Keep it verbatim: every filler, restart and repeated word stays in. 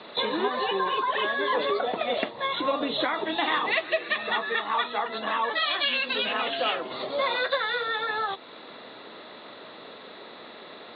She's gonna be sharp in the house. Sharp in the house, sharp in the house, in the house sharp.